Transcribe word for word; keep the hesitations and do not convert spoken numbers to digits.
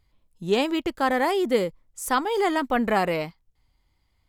என் வீட்டுக்காரரா இது சமையல் எல்லாம் பண்றாரு!